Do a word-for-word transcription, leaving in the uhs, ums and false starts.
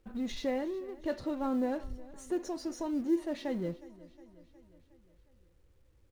du Chêne, quatre-vingt-neuf, sept cent soixante-dix à Chailley.